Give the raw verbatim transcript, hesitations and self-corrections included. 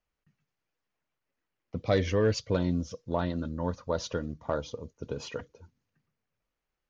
The Payzores Plains lie in the northwestern part of the district.